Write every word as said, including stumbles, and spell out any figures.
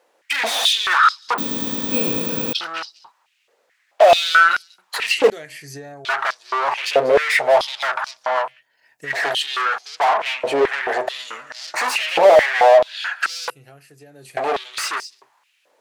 这段时间我感觉好像没有什么好看的电视剧、网剧或者是电影。之前的话，我挺长时间的《权力的游戏》，